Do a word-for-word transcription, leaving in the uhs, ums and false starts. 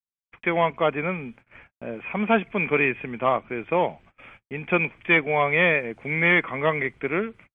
국제공항까지는 삼사십 분 거리에 있습니다. 그래서 인천국제공항에 국내외 관광객들을